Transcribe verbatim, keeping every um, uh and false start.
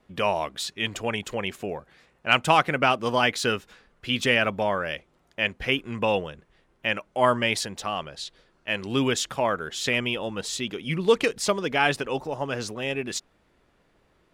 dogs in twenty twenty-four. And I'm talking about the likes of P J Adebawore and Peyton Bowen and R. Mason Thomas and Lewis Carter, Sammy Omosigho. You look at some of the guys that Oklahoma has landed as